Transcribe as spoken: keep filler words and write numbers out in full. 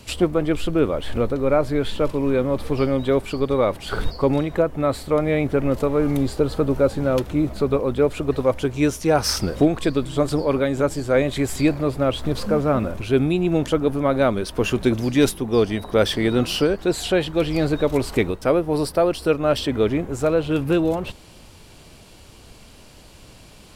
Uczniów będzie przybywać, dlatego raz jeszcze apelujemy o tworzenie oddziałów przygotowawczych. Komunikat na stronie internetowej Ministerstwa Edukacji i Nauki co do oddziałów przygotowawczych jest jasny. W punkcie dotyczącym organizacji zajęć jest jednoznacznie wskazane, że minimum czego wymagamy spośród tych dwudziestu godzin w klasie jeden trzy to jest sześć godzin języka polskiego. Całe pozostałe czternaście godzin zależy wyłącznie